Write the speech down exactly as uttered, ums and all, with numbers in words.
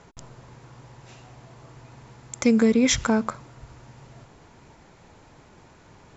ты горишь как